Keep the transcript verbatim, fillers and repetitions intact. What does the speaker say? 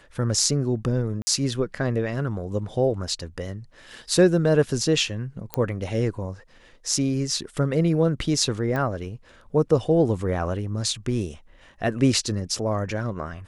from a single bone sees what kind of animal the whole must have been. So the metaphysician, according to Hegel, sees from any one piece of reality what the whole of reality must be, at least in its large outline.